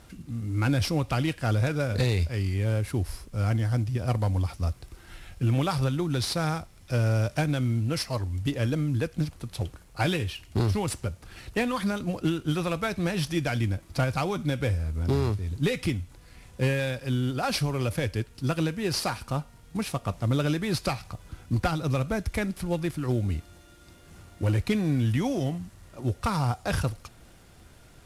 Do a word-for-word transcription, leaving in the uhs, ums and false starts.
معنا شنو التعليق على هذا؟ اي, أي شوف يعني عندي اربع ملاحظات. الملاحظه الاولى الساعه آه انا نشعر بالم لا تنجم تتصور. علاش؟ شنو السبب؟ لانه احنا الاضرابات ما جديد علينا، تعودنا بها، لكن آه الاشهر اللي فاتت الاغلبيه الساحقه مش فقط، اما الاغلبيه الساحقه نتاع الاضرابات كانت في الوظيفه العموميه، ولكن اليوم وقع اخذ